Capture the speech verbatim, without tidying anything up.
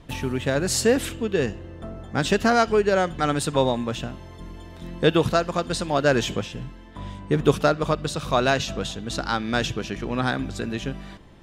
شروع کرده صفر بوده. من چه توقعی دارم منم مثل بابام باشم؟ یه دختر بخواد مثل مادرش باشه، یه دختر بخواد مثل خالش باشه، مثل عمش باشه که اونا هم زندگیشون